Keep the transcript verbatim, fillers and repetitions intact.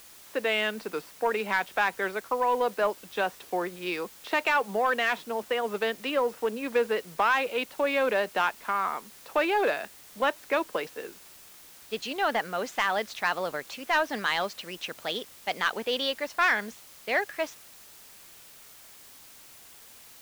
sedan to the sporty hatchback, there's a Corolla built just for you. Check out more national sales event deals when you visit buy a toyota dot com. Toyota, let's go places. Did you know that most salads travel over two thousand miles to reach your plate, but not with eighty acres Farms? They're crisp.